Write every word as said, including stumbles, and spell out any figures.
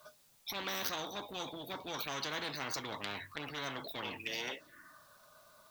พ่อแม่เขาครอบครัวกูครอบครัวเขาจะได้เดินทางสะดวกไงเพื่อนๆทุกคน